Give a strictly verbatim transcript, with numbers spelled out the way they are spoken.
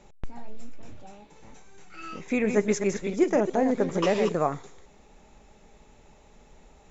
фильм записки экспедитора тайной канцелярии два